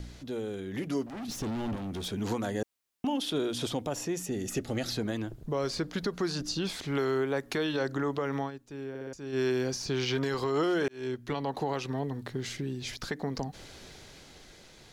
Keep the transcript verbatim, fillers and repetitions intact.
de Ludobulle, c'est le nom donc, de ce nouveau magasin. Comment se, se sont passées ces, ces premières semaines ? Bah, c'est plutôt positif. Le, l'accueil a globalement été assez, assez généreux et plein d'encouragement, donc je suis, je suis très content.